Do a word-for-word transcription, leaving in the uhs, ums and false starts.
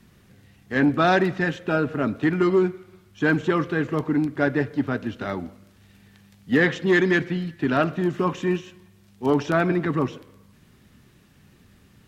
En bar í þess stað fram tillögu sem Sjálfstæðisflokkurinn gat ekki fallist á. Ég sneri mér því til Alþýðuflokksins og Sameiningarflokks